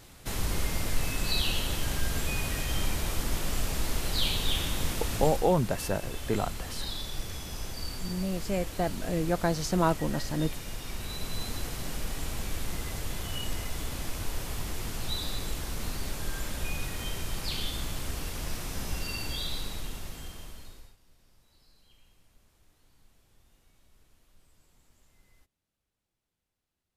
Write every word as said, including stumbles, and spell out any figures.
O- on tässä tilanteessa. Niin se, että jokaisessa maakunnassa nyt